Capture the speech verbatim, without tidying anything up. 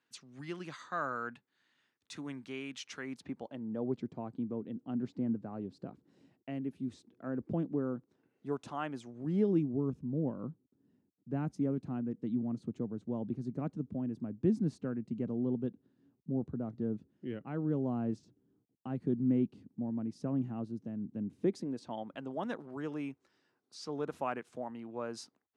It's really hard to engage tradespeople and know what you're talking about and understand the value of stuff. And if you are at a point where your time is really worth more, that's the other time that, that you want to switch over as well, because it got to the point as my business started to get a little bit more productive, yeah. I realized I could make more money selling houses than than fixing this home. And the one that really solidified it for me was